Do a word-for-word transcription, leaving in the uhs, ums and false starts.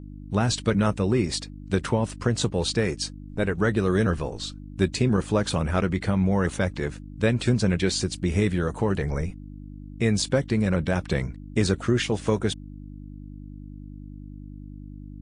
Last but not the least, the twelfth principle states that at regular intervals, the team reflects on how to become more effective, then tunes and adjusts its behavior accordingly. Inspecting and adapting is a crucial focus.